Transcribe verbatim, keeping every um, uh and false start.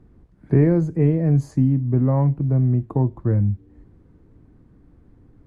Layers A and C belong to the Mikoquien.